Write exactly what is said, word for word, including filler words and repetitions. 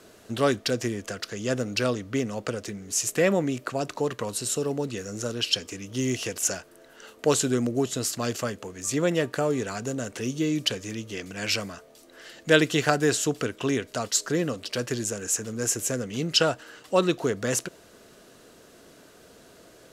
Android četiri tačka jedan Jelly Bean operativnim sistemom i quad-core procesorom od jedan zarez četiri gigaherca. Posjeduje mogućnost Wi-Fi povezivanja kao i rada na tri G i četiri G mrežama. Veliki H D Super Clear touchscreen od četiri zarez sedamdeset sedam inča odlikuje besprekorno